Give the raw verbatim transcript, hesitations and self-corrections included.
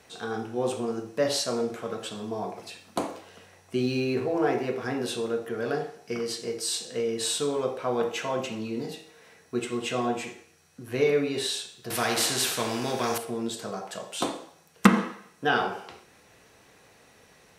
and was one of the best-selling products on the market. The whole idea behind the Solar Gorilla is it's a solar-powered charging unit which will charge various devices from mobile phones to laptops. Now,